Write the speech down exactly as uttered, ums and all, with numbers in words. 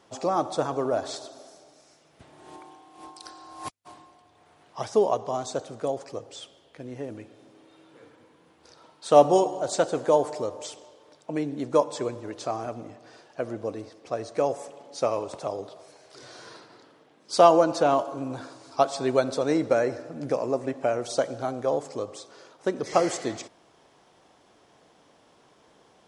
I was glad to have a rest. I thought I'd buy a set of golf clubs. Can you hear me? So I bought a set of golf clubs. I mean, you've got to when you retire, haven't you? Everybody plays golf, so I was told. So I went out and actually went on eBay and got a lovely pair of second-hand golf clubs. I think the postage